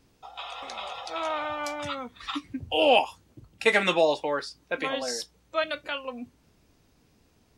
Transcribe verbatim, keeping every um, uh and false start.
Uh, oh! Kick him in the balls, horse. That'd be hilarious. Spinacellum.